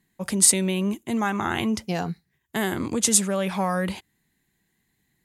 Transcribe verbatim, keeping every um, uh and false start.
consuming in my mind. Yeah. Um, which is really hard.